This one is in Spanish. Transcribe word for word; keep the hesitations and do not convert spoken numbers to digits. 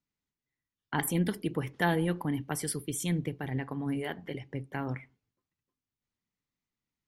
Asientos tipo estadio con espacio suficiente para la comodidad del espectador.